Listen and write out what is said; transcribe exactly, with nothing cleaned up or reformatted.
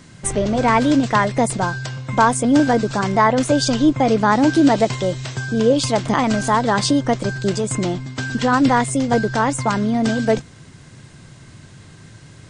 कस्बे में रैली निकाल कस्बा वासियों व दुकानदारों से शहीद परिवारों की मदद के लिए श्रद्धा अनुसार राशि एकत्रित की, जिसमें ग्रामवासी व दुकान स्वामियों ने बढ़